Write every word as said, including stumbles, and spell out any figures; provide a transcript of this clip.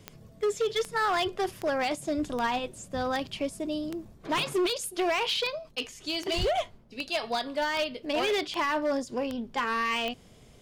Does he just not like the fluorescent lights, the electricity? Nice misdirection! Excuse me? Do we get one guide? Maybe or the travel is where you die.